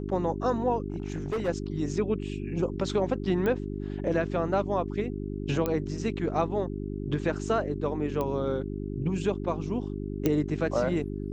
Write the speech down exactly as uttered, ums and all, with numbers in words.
pendant un mois et tu veilles à ce qu'il y ait zéro dessus. Genre, parce qu'en fait, il y a une meuf, elle a fait un avant-après. Genre, elle disait qu'avant de faire ça, elle dormait genre euh, douze heures par jour et elle était fatiguée. Ouais.